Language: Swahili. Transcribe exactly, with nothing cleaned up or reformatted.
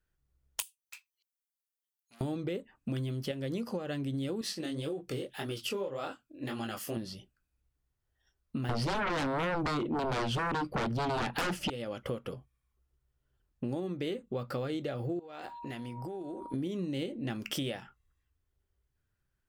Ng'ombe mwenye mchanganyiko wa rangi nyeusi na nyeupe amechorwa na mwanafunzi. Maziwa ya ng'ombe ni mazuri kwa ajili ya afya ya watoto. Ng'ombe wa kawaida huwa na miguu minne na mkia.